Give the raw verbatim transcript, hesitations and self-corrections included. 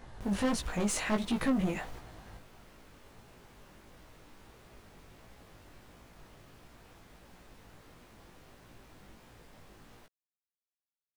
In the first place, how did you come here?